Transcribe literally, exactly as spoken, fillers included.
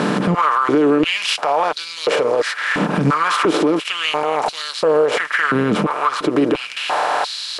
However, they remain stolid and motionless, and the mistress lives to reinquire for her superiors what was to be done.